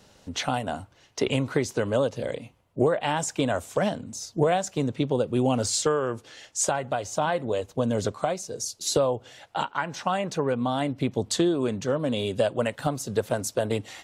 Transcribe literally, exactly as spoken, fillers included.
in China to increase their military. We're asking our friends, we're asking the people that we want to serve side by side with when there's a crisis. So uh, I'm trying to remind people, too, in Germany that when it comes to defense spending,